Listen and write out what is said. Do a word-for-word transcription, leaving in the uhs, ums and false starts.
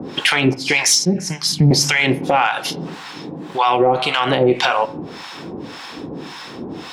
between strings six and strings three and five while rocking on the A pedal.